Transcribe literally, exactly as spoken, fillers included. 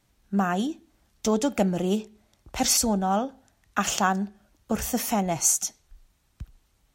Mai, dod o Gymru, personol, allan, wrth y ffenest.